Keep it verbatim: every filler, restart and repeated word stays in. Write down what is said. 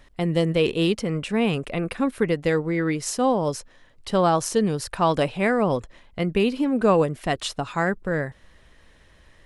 And then they ate and drank and comforted their weary souls, till Alcinous called a herald and bade him go and fetch the harper.